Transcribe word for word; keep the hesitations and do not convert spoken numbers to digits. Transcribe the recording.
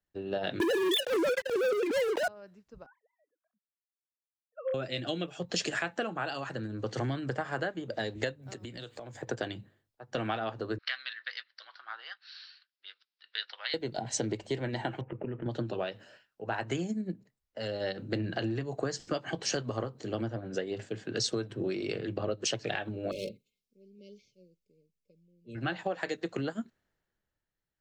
ال آه، دي بتبقى هو يعني أول ما باحطش ك حتى لو معلقة واحدة من البطرمان بتاعها ده بيبقى بجد آه. بينقل الطعم في حتة تانية، حتى لو معلقة واحدة وبتكمل الباقي بطماطم عادية بيب بطبيعية بيبقى أحسن بكتير من إن إحنا نحط كله طماطم طبيعية، وبعدين آآ بنقلّبه كويس بقى بنحط شوية بهارات اللي هو مثلًا زي الفلفل الأسود والبهارات بشكل عام و والملح والك والكمون. والملح والحاجات دي كلّها.